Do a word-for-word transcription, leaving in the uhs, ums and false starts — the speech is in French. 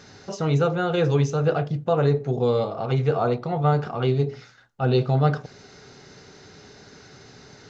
Ils avaient un réseau, ils savaient à qui parler pour euh, arriver à les convaincre, arriver à les convaincre